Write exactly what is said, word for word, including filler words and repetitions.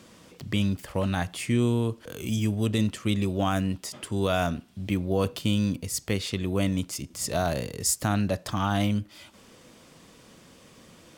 being thrown at you. You wouldn't really want to um, be working, especially when it's it's uh, standard time.